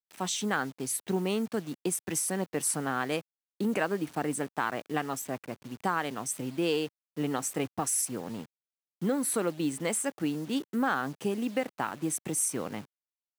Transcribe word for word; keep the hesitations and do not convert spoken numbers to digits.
affascinante strumento di espressione personale in grado di far risaltare la nostra creatività, le nostre idee, le nostre passioni. Non solo business, quindi, ma anche libertà di espressione.